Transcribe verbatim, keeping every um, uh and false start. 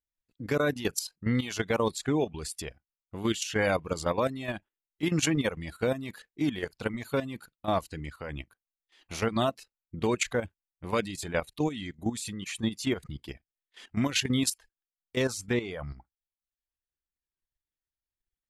Городец Нижегородской области. Высшее образование – инженер-механик, электромеханик, автомеханик. Женат, дочка, водитель авто и гусеничной техники. Машинист эс дэ эм.